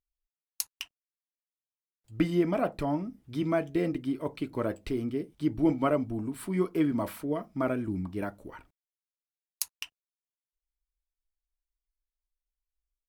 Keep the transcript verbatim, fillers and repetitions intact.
Biye maratong' gi ma dendgi okiko ratenge gi buomb marambulu fuyo ewi mafua maralum gi rakwar.